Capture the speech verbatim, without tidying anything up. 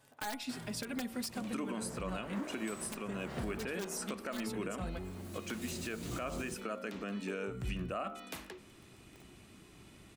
W drugą stronę, czyli od strony płyty, z schodkami w górę. Oczywiście w każdej z klatek będzie winda.